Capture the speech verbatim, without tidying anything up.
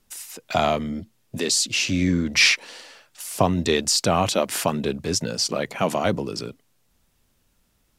um, this huge funded startup funded business? Like, how viable is it?